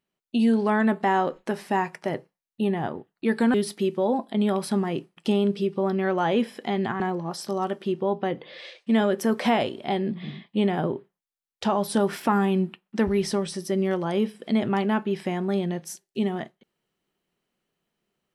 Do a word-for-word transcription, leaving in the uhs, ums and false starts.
you learn about the fact that, you know, you're going to lose people and you also might gain people in your life. And I lost a lot of people, but, you know, it's okay. And, mm-hmm. you know, to also find the resources in your life, and it might not be family, and it's, you know,